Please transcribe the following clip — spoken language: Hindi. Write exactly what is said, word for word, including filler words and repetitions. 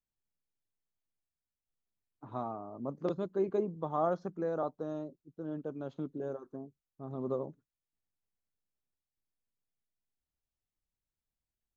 हाँ मतलब इसमें कई कई बाहर से प्लेयर आते हैं, इतने इंटरनेशनल प्लेयर आते हैं। हाँ हाँ बताओ।